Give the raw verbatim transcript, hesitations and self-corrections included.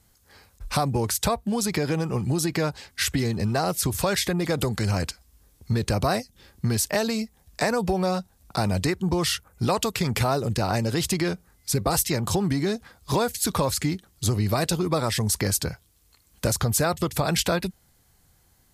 Hamburgs Top-Musikerinnen und Musiker spielen in nahezu vollständiger Dunkelheit. Mit dabei Miss Ellie, Enno Bunger, Anna Depenbusch, Lotto King Karl und der eine Richtige, Sebastian Krumbiegel, Rolf Zukowski sowie weitere Überraschungsgäste. Das Konzert wird veranstaltet